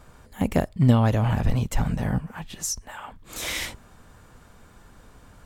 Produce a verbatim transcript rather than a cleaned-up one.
I got, no, I don't have any tone there. I just, no.